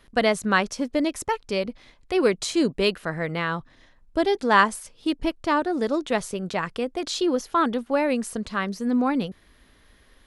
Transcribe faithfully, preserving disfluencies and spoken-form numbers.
but as might have been expected, they were too big for her now. But at last he picked out a little dressing jacket that she was fond of wearing sometimes in the morning.